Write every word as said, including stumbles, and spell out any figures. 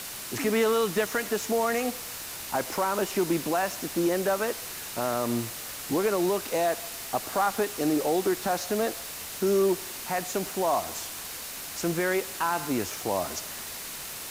It's going to be a little different this morning. I promise you'll be blessed at the end of it. Um, we're going to look at a prophet in the Older Testament who had some flaws, some very obvious flaws.